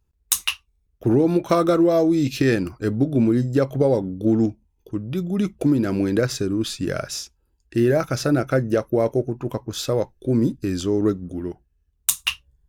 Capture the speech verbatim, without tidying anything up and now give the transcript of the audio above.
Ku lw'omukaaga lwa wiiki eno ebbugumu lijja kuba waggulu ku diguli kkumi na mwenda Celsius era akasana kajja kwaka okutuuka ku ssaawa kkumi ez'olweggulo.